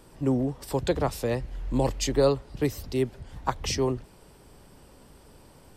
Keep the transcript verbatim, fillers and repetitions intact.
nhw, ffotograffau, Mhortiwgal, Rhithdyb, acsiwn.